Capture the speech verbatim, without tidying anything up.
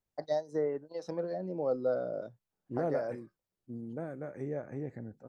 حاجة يعني زي دنيا سمير غانم ولا لا حاجة لا أقل؟ لا لا هي هي كانت